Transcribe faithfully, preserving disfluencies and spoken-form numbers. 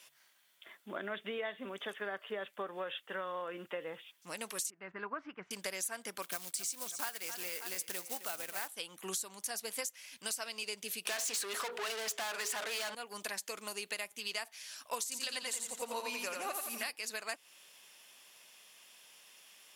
Buenos días y muchas gracias por vuestro interés. Bueno, pues desde luego sí que es interesante porque a muchísimos padres le, les preocupa, ¿verdad? E incluso muchas veces no saben identificar si su hijo puede estar desarrollando algún trastorno de hiperactividad o simplemente es un poco movido, ¿no, Fina? Que es verdad.